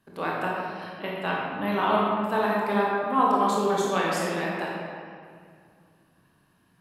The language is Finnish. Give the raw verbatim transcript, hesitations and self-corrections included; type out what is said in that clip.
Että, että meillä on tällä hetkellä valtavan suuri suoja sille, että